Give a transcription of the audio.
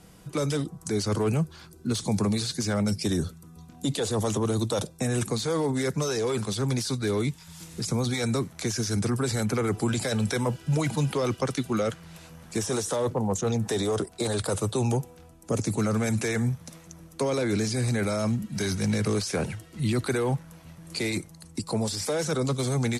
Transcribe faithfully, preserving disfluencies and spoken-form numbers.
plan de, de desarrollo los compromisos que se habían adquirido y que hacía falta por ejecutar. En el Consejo de Gobierno de hoy, el Consejo de Ministros de hoy, estamos viendo que se centró el presidente de la República en un tema muy puntual, particular, que es el estado de conmoción interior en el Catatumbo, particularmente toda la violencia generada desde enero de este año. Y yo creo que, y como se está desarrollando el Consejo de Ministros,